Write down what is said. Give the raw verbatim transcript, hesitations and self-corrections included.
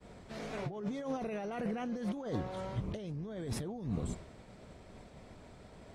Volvieron a regalar grandes duelos en nueve segundos.